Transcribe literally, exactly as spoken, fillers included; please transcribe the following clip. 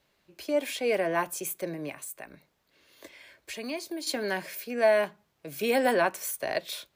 pierwszej relacji z tym miastem. Przenieśmy się na chwilę wiele lat wstecz,